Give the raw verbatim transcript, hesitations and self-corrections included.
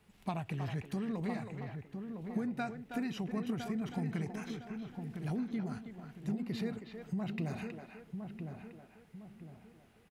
para que los lectores lo vean. Cuenta tres o cuatro escenas concretas. La última tiene que ser más clara.